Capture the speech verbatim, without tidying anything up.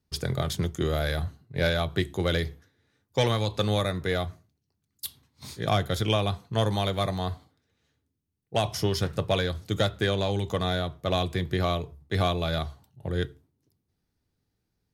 kanssa nykyään ja, ja, ja pikkuveli kolme vuotta nuorempi ja, ja aika sillä lailla normaali varmaan lapsuus, että paljon tykättiin olla ulkona ja pelailtiin pihalla, pihalla ja oli